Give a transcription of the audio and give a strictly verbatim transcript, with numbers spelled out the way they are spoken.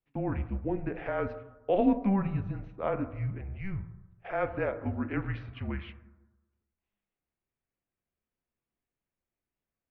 authority, the one that has all authority is inside of you, and you have that over every situation.